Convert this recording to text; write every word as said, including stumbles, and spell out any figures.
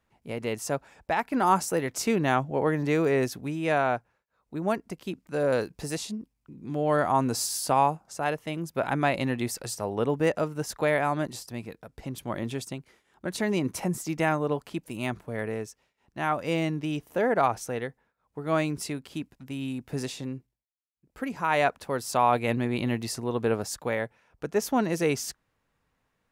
Yeah, I did. So back in oscillator two now, what we're going to do is we uh, we want to keep the position more on the saw side of things, but I might introduce just a little bit of the square element just to make it a pinch more interesting. I'm going to turn the intensity down a little, keep the amp where it is. Now in the third oscillator, we're going to keep the position pretty high up towards saw again, maybe introduce a little bit of a square. But this one is a